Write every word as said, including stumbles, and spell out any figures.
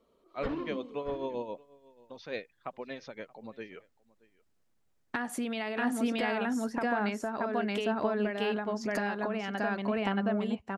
algún que otro, no sé, japonesa, que como te digo. Ah, sí, mira que Ah, las sí, mira que las músicas músicas japonesas o el japonesas o K-pop, el ¿verdad? La K-pop, música ¿verdad? La coreana música también está coreana también muy, está